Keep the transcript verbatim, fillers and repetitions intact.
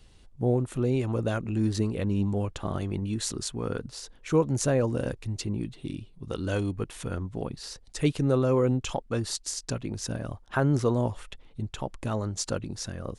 Mournfully, and without losing any more time in useless words. "Shorten sail there," continued he, with a low but firm voice. "Take in the lower and topmost studding sail. Hands aloft in top-gallant studding sails.